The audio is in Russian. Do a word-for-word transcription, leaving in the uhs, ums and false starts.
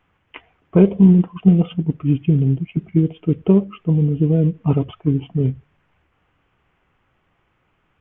Поэтому мы должны в особо позитивном духе приветствовать то, что мы называем «арабской весной».